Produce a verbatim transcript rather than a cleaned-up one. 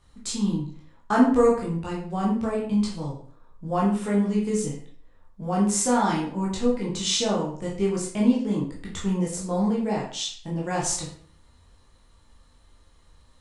routine, unbroken by one bright interval, one friendly visit, one sign or token to show that there was any link between this lonely wretch and the rest of